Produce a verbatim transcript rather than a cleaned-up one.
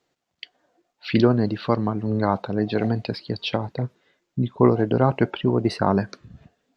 Filone di forma allungata leggermente schiacciata, di colore dorato e privo di sale.